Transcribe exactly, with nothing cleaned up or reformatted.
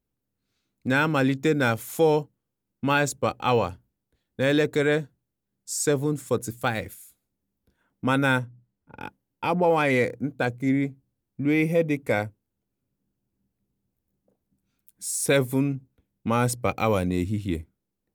na-amalite na four miles per hour n'elekere seven forty-five mana agbawanye ntakịrị ruo ihe dịka seven miles per hour n'ehihie.